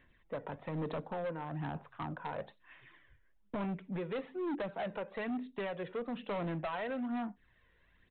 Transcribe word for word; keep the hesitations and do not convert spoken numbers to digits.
der Patient mit der koronaren Herzkrankheit. Und wir wissen, dass ein Patient, der Durchblutungsstörungen in Beinen hat,